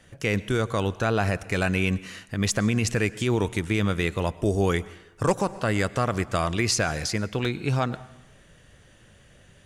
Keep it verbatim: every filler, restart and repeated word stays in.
Tärkein työkalu tällä hetkellä, niin mistä ministeri Kiurukin viime viikolla puhui, rokottajia tarvitaan lisää ja siinä tuli ihan